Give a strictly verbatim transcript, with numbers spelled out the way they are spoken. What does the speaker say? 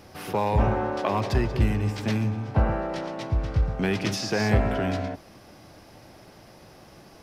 Fall, I'll take anything, make it saccharine.